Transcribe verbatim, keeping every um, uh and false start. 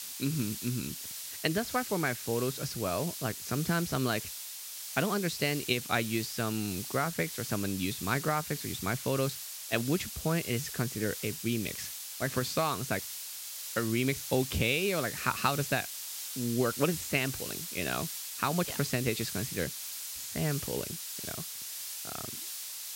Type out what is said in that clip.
Mhm, mhm. And that's why for my photos as well, like sometimes I'm like, I don't understand if I use some graphics or someone use my graphics or use my photos, at which point it is considered a remix. Like for songs, like a remix okay? Or like how, how does that work? What is sampling, you know? How much Yeah. percentage is considered sampling, you know? Um,